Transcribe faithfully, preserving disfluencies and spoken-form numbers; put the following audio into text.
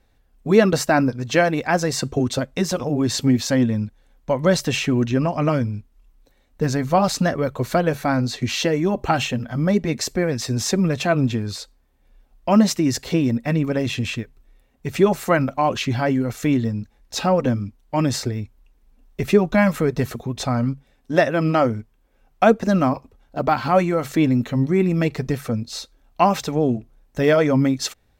We understand that the journey as a supporter isn't always smooth sailing, but rest assured you're not alone. There's a vast network of fellow fans who share your passion and may be experiencing similar challenges. Honesty is key in any relationship. If your friend asks you how you are feeling, tell them honestly. If you're going through a difficult time, let them know. Opening up about how you are feeling can really make a difference. After all, they are your mates.